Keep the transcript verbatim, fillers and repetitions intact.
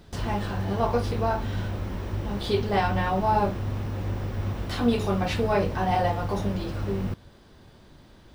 ใช่ค่ะแล้วเราก็คิดว่าเราคิดแล้วนะว่าถ้ามีคนมาช่วยอะไรอะไรมันก็คงดีขึ้น